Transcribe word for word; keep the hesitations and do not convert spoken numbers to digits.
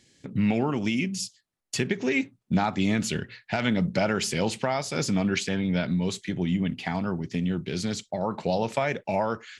More leads, typically not the answer. Having a better sales process and understanding that most people you encounter within your business are qualified, are